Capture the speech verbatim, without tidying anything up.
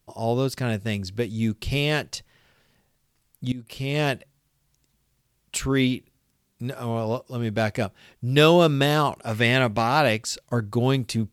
all those kind of things. But you can't, you can't treat, no, well, let me back up. No amount of antibiotics are going to